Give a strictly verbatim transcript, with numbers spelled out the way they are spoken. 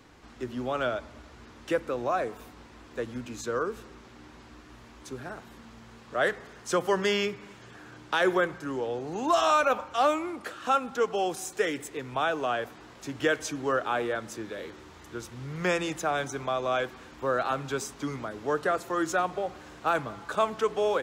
if you want to get the life that you deserve to have, right? So for me, I went through a lot of uncomfortable states in my life to get to where I am today. There's many times in my life where I'm just doing my workouts, for example. I'm uncomfortable.